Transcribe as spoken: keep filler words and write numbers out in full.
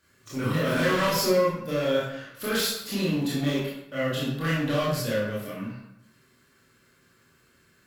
Yeah, they were also the first team to make or to bring dogs there with them.